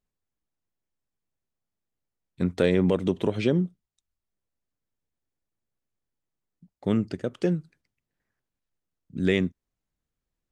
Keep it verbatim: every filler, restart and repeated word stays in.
انت ايه برضو بتروح جيم؟ كنت كابتن؟ ليه؟